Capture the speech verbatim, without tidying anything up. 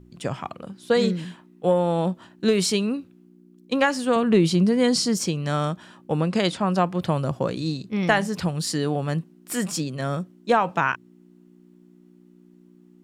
就好了。所以我旅行应该是说旅行这件事情呢，我们可以创造不同的回忆、嗯、但是同时我们自己呢要把